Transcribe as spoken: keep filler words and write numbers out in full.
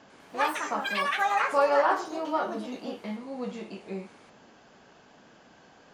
Next couple. For your last meal, what would you eat and who would you eat with?